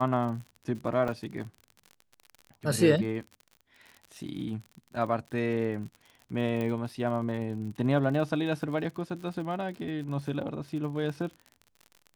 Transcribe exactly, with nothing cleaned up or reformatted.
semana sin parar, así que yo Así creo es. que sí. Aparte, me, ¿cómo se llama? Me tenía planeado salir a hacer varias cosas esta semana que no sé la verdad si los voy a hacer.